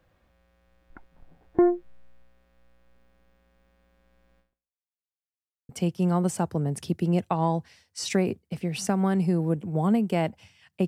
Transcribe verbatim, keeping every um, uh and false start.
Taking all the supplements, keeping it all straight. If you're someone who would want to get a